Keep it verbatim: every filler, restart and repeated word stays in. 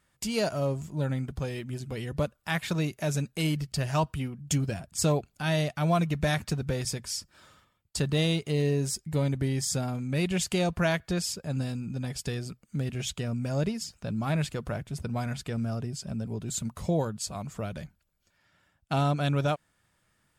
idea of learning to play music by ear, but actually as an aid to help you do that. So I, I want to get back to the basics. Today is going to be some major scale practice, and then the next day is major scale melodies, then minor scale practice, then minor scale melodies, and then we'll do some chords on Friday. Um, and without